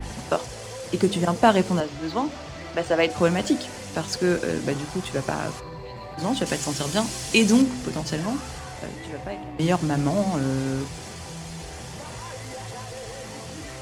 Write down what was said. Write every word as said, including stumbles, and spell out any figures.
Fort et que tu viens pas répondre à ce besoin, bah, ça va être problématique parce que, heu, bah, du coup, tu vas pas non, tu vas pas te sentir bien et donc potentiellement, heu, tu vas pas être la meilleure maman, heu